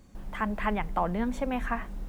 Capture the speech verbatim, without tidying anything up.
ทานทานอย่างต่อเนื่องใช่ไหมคะ